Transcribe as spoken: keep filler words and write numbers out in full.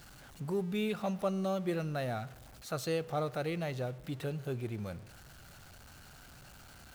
गुब्बी हम्पन्ना वीरन्नाया सासे भारतारि नायजाब बिथोन होगिरिमोन।